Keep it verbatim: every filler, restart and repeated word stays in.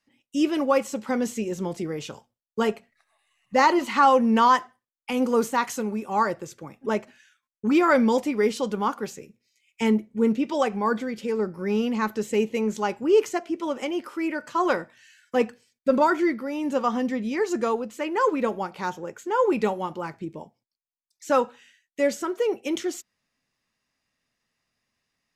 even white supremacy is multiracial. Like, that is how not Anglo-Saxon we are at this point. Like, we are a multiracial democracy. And when people like Marjorie Taylor Greene have to say things like, we accept people of any creed or color, like the Marjorie Greenes of a hundred years ago would say, no, we don't want Catholics. No, we don't want Black people. So there's something interesting